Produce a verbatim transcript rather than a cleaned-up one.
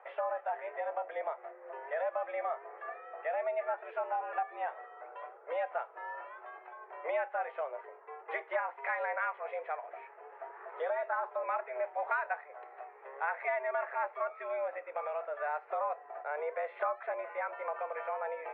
Ahorita aquí tiene problema. Tiene problema. Tiene me נכנס ראשון לפנייה. מי יצא? מי יצא ראשון, אחי? ג'י טי אר סקייליין אר שלושים ושלוש. תראה את האסטון מרטין מפוחד, אחי. אחי, אני אומר לך, עשרות סיבובים עשיתי במרוץ הזה, עשרות. אני בשוק שאני סיימתי מקום ראשון, אני...